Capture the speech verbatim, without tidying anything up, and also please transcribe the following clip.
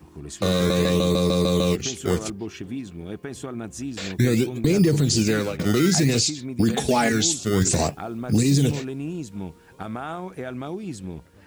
con le sue uh, penso al bolscevismo e penso al nazismo. You know, the main difference is there, like, laziness requires forethought. Laziness. Al marxismo, leninismo, a Mao e al maoismo.